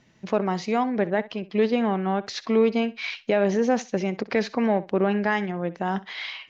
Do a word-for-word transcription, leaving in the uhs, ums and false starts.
información, ¿verdad? Que incluyen o no excluyen y a veces hasta siento que es como puro engaño, ¿verdad?